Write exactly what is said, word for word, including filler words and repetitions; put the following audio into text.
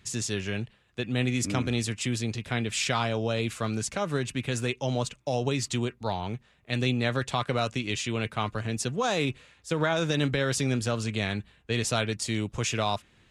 decision that many of these companies mm. are choosing to kind of shy away from this coverage because they almost always do it wrong and they never talk about the issue in a comprehensive way. So rather than embarrassing themselves again, they decided to push it off.